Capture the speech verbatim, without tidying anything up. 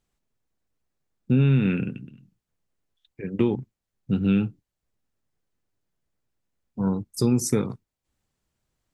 嗯，原路，嗯哼，嗯，棕色。